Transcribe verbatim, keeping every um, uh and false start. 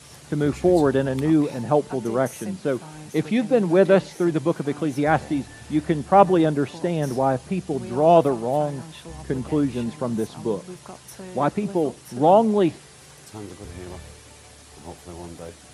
to move forward in a new and helpful direction. So if you've been with us through the book of Ecclesiastes, you can probably understand why people draw the wrong conclusions from this book. Why people wrongly... Hopefully one day.